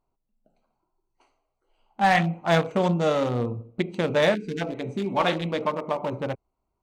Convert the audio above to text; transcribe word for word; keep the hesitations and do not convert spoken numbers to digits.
And I have shown the picture there so that you can see what I mean by counterclockwise direction.